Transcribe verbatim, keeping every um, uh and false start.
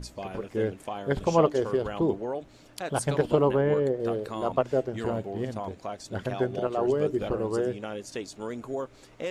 Porque es como lo que decías tú. La gente solo ve eh, la parte de atención al cliente. La gente entra a la web y solo ve